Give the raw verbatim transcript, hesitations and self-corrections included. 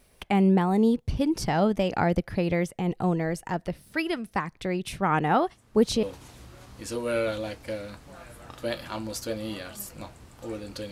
and Melanie Pinto. They are the creators and owners of the Freedom Factory Toronto, which is... It's over like uh, twenty, almost twenty years. No, over than twenty